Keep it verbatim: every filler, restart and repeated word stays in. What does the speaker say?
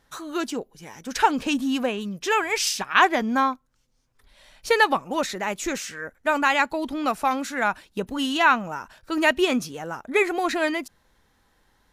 喝酒去，就唱 K T V， 你知道人啥人呢？现在网络时代确实让大家沟通的方式啊也不一样了，更加便捷了，认识陌生人的